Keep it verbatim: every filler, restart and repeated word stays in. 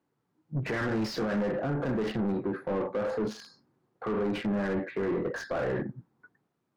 Germany surrendered unconditionally before Brussels' probationary period expired.